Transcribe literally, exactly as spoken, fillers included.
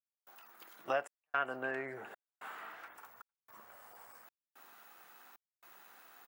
That's kind of new.